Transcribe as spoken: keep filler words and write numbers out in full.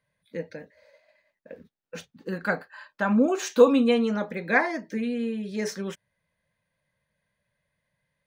это как тому, что меня не напрягает, и если уж